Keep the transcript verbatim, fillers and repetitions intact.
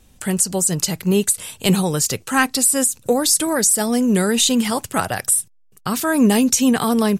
principles and techniques in holistic practices or stores selling nourishing health products. Offering nineteen online